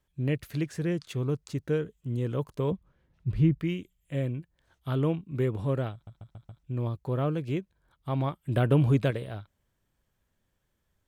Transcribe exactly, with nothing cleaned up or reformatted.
ᱱᱮᱴᱯᱷᱞᱤᱠᱥ ᱨᱮ ᱪᱚᱞᱚᱛ ᱪᱤᱛᱟᱹᱨ ᱧᱮᱞ ᱚᱠᱛᱚ ᱵᱷᱤ ᱯᱤ ᱮᱱ ᱟᱞᱚᱢ ᱵᱮᱵᱚᱦᱟᱨᱼᱟ ᱾ ᱱᱚᱣᱟ ᱠᱚᱨᱟᱣ ᱞᱟᱹᱜᱤᱫ ᱟᱢᱟᱜ ᱰᱟᱸᱰᱚᱢ ᱦᱩᱭ ᱫᱟᱲᱮᱭᱟᱜᱼᱟ ᱾